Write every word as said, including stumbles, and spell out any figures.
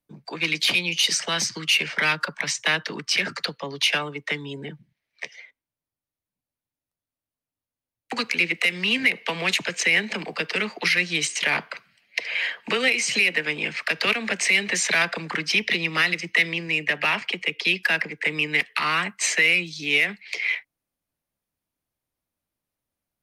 к увеличению числа случаев рака простаты у тех, кто получал витамины. Могут ли витамины помочь пациентам, у которых уже есть рак? Было исследование, в котором пациенты с раком груди принимали витаминные добавки, такие как витамины А, С, Е,